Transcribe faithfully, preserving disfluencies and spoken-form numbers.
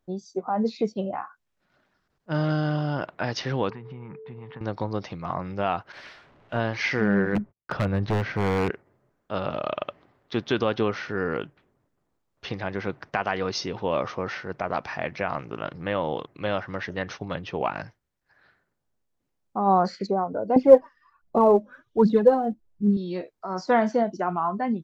你喜欢的事情呀？嗯，哎，其实我最近最近真的工作挺忙的，嗯，是嗯可能就是，呃，就最多就是平常就是打打游戏或者说是打打牌这样子的，没有没有什么时间出门去玩。哦，是这样的，但是，呃，我觉得你呃虽然现在比较忙，但你